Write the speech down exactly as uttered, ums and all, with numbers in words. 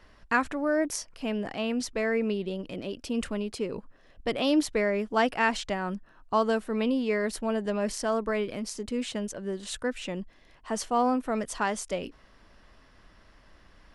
Afterwards came the Amesbury meeting in eighteen twenty-two, but Amesbury, like Ashdown, although for many years one of the most celebrated institutions of the description, has fallen from its high estate.